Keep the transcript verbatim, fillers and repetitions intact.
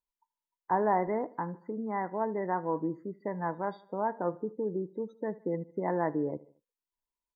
Hala ere, antzina hegoalderago bizi zen arrastoak aurkitu dituzte zientzialariek.